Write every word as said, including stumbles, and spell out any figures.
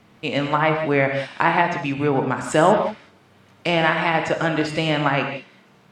in life where I had to be real with myself, and I had to understand, like,